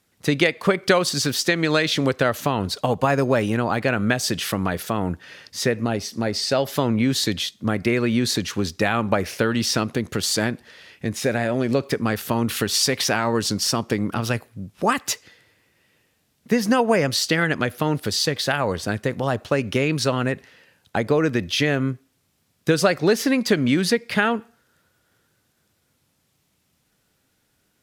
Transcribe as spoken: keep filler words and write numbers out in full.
to get quick doses of stimulation with our phones. Oh, by the way, you know, I got a message from my phone, said my my cell phone usage, my daily usage was down by thirty-something percent, and said I only looked at my phone for six hours and something. I was like, what? There's no way I'm staring at my phone for six hours. And I think, well, I play games on it. I go to the gym. Does like listening to music count?